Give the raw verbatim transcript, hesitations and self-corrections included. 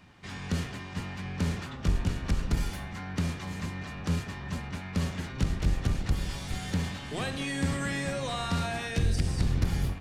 When you